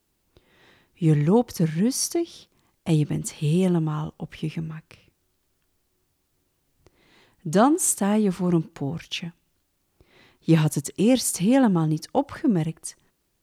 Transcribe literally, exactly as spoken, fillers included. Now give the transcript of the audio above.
Je loopt rustig en je bent helemaal op je gemak. Dan sta je voor een poortje. Je had het eerst helemaal niet opgemerkt,